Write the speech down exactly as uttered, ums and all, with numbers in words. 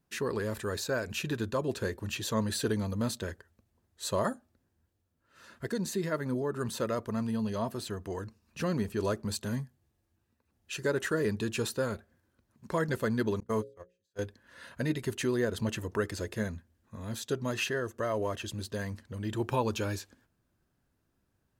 shortly after I sat, and she did a double take when she saw me sitting on the mess deck. Sir? I couldn't see having the wardroom set up when I'm the only officer aboard. Join me if you like, Miss Dang. She got a tray and did just that. Pardon if I nibble and go, sir, she said. I need to give Juliet as much of a break as I can. Well, I've stood my share of brow watches, Miss Dang. No need to apologize.